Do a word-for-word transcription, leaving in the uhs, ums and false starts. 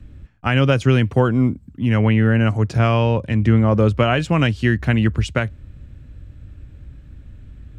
I know that's really important, you know, when you're in a hotel and doing all those, but I just want to hear kind of your perspective.